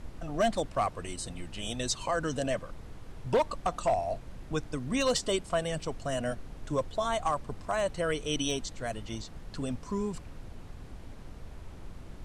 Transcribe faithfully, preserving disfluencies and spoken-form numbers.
and rental properties in Eugene is harder than ever. Book a call with the Real Estate Financial Planner to apply our proprietary eighty-eight strategies to improve